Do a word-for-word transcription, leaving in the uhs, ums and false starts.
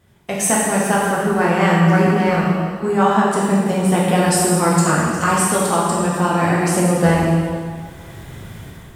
accept myself for who I am right now. We all have different things that get us through hard times. I still talk to my father every single day.